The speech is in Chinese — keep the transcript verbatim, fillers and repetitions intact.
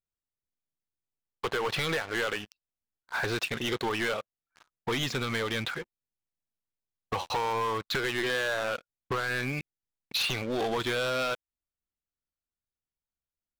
不对，我停了两个月了，还是停了一个多月了，我一直都没有练腿。然后这个月突然醒悟，我觉得